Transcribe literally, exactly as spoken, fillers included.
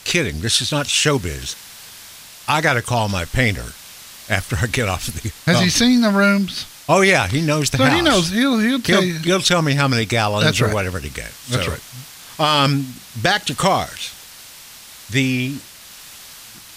kidding. This is not showbiz. I got to call my painter after I get off the... Has um, he seen the rooms? Oh, yeah. He knows the so house. He knows. He'll, he'll, tell he'll, he'll tell me how many gallons That's or right. whatever to get. That's so, right. Um, back to cars. The